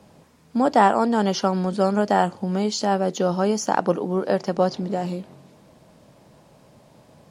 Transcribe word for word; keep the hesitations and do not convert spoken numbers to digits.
ما در آن دانش آموزان را در حومه شهر و جاهای صعب العبور ارتباط می‌دهیم.